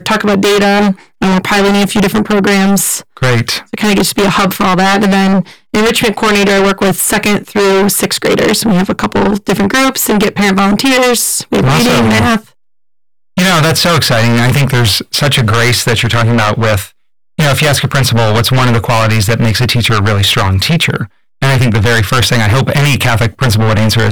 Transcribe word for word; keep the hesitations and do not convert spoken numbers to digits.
talk about data, and we're piloting a few different programs. Great. So it kind of gets to be a hub for all that. And then enrichment coordinator, I work with second through sixth graders. We have a couple different groups and get parent volunteers. We have awesome. Reading, math. You know, that's so exciting. I think there's such a grace that you're talking about with, you know, if you ask a principal, what's one of the qualities that makes a teacher a really strong teacher? And I think the very first thing I hope any Catholic principal would answer is